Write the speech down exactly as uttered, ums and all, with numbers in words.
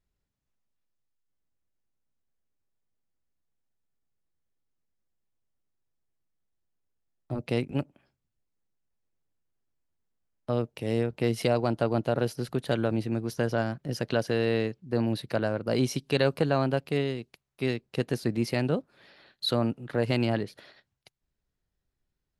Ok, no, ok, ok, sí, aguanta, aguanta resto escucharlo. A mí sí me gusta esa, esa clase de, de música, la verdad. Y sí creo que la banda que, que, que te estoy diciendo son re geniales.